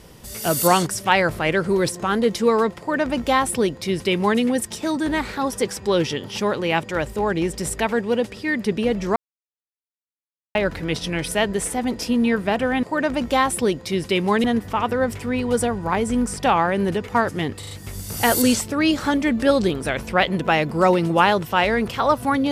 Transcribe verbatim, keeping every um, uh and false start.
A Bronx firefighter who responded to a report of a gas leak Tuesday morning was killed in a house explosion shortly after authorities discovered what appeared to be a drug. The fire commissioner said the seventeen-year veteran report of a gas leak Tuesday morning and father of three was a rising star in the department. At least three hundred buildings are threatened by a growing wildfire in California.